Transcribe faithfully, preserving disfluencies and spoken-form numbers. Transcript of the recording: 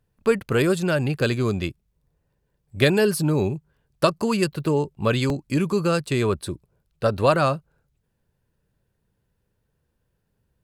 pit ప్రయోజనాన్ని కలిగి ఉంది, గన్నెల్స్ను తక్కువ ఎత్తుతో మరియు ఇరుకుగా చేయవచ్చు, తద్వారా